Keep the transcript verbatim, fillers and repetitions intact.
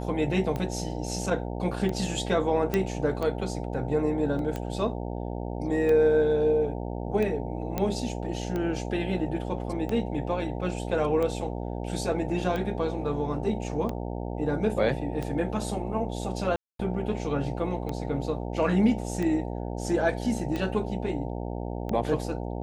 premier date, en fait, si, si ça concrétise jusqu'à avoir un date, je suis d'accord avec toi, c'est que t'as bien aimé la meuf, tout ça. Mais euh, ouais, moi aussi, je, paie- je, je payerais les deux trois premiers dates, mais pareil, pas jusqu'à la relation. Parce que ça m'est déjà arrivé, par exemple, d'avoir un date, tu vois, et la meuf, elle Ouais. fait, elle fait même pas semblant de sortir la tête bleue. Toi, tu réagis comment quand c'est comme ça? Genre, limite, c'est c'est acquis, c'est déjà toi qui payes. Bah en fait, Genre, ça.